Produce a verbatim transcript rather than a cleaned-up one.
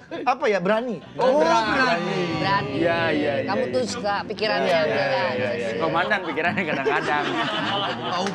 Apa ya, berani. Oh, berani. Berani. Iya, iya, iya. Kamu tuh suka pikirannya. Iya, iya, iya. Komandan pikirannya kadang-kadang.